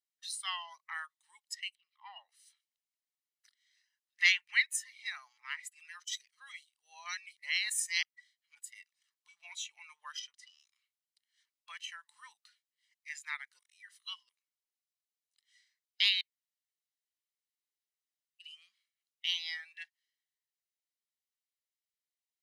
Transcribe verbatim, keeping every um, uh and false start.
saw our group taking off, they went to him, like, and they were screw you, or dad said, we want you on the worship team, but your group is not a good ear for Lulu. And, and